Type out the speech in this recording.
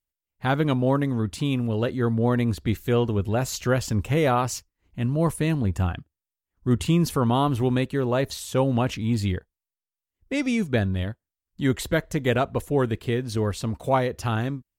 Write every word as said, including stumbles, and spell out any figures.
Having a morning routine will let your mornings be filled with less stress and chaos and more family time. Routines for moms will make your life so much easier. Maybe you've been there. You expect to get up before the kids or some quiet time,